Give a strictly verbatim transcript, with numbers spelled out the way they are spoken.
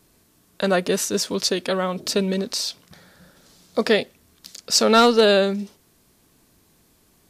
And I guess this will take around ten minutes. Okay, so now the